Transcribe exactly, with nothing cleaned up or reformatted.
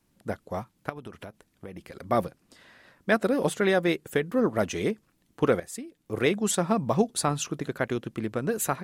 දක්වා තවදුරටත් වැඩි කළ බව. මේ අතර ඔස්ට්‍රේලියාවේ ෆෙඩරල් රජයේ පුරවැසි රේගු සහ බහු සංස්කෘතික කටයුතු පිළිබඳ